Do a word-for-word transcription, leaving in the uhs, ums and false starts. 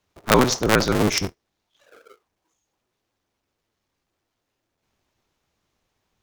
How is the resolution?